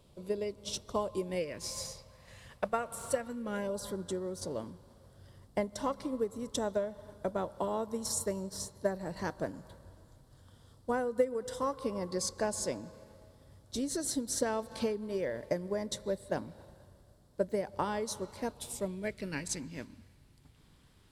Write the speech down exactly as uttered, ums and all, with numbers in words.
a village called Emmaus, about seven miles from Jerusalem, and talking with each other about all these things that had happened. While they were talking and discussing, Jesus himself came near and went with them, but their eyes were kept from recognizing him.